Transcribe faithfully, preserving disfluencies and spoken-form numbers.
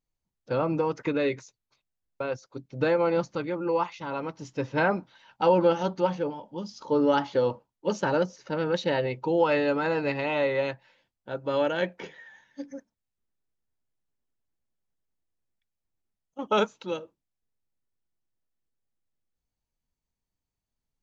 تمام دوت كده يكسب. بس كنت دايما يا اسطى اجيب له وحش علامات استفهام. اول ما يحط وحش أقوم بص خد وحش اهو، بص علامات استفهام يا باشا، يعني قوه الى ما لا نهايه. هتبقى وراك. اصلا.